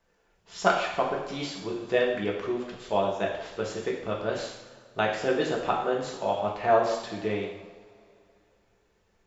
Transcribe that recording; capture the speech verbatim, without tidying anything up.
Such properties would then be approved for that specific purpose, like service apartments or hotels today.